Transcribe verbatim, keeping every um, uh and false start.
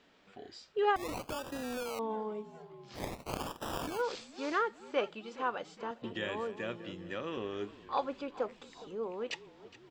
You have a stuffy nose. No, you're not sick. You just have a stuffy nose. You got a stuffy nose. Oh, but you're so cute.